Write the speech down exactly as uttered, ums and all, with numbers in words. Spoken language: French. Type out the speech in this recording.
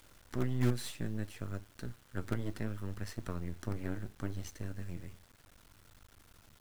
Polyocyanurate, le polyéther est remplacé par du polyol, polyester dérivé.